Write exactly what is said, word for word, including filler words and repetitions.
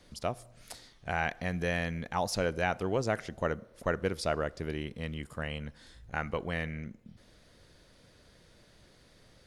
stuff. Uh, and then outside of that, there was actually quite a quite a bit of cyber activity in Ukraine. Um, but when